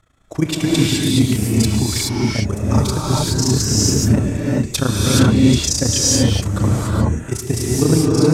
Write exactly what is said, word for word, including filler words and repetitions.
Quick strategic thinking push and with obstacles to determination essential to overcome. It's this willing